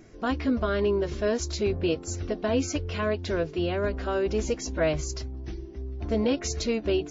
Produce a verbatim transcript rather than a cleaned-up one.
By combining the first two bits, the basic character of the error code is expressed. The next two beats